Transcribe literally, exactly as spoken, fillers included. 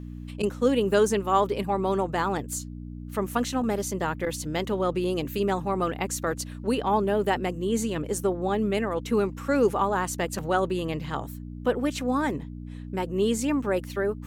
including those involved in hormonal balance. From functional medicine doctors to mental well-being and female hormone experts, we all know that magnesium is the one mineral to improve all aspects of well-being and health. But which one? Magnesium Breakthrough